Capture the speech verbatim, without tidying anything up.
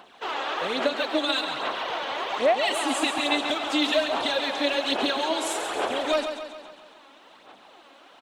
Et il donne la commande. Et si c'était les deux petits jeunes qui avaient fait la différence, on voit...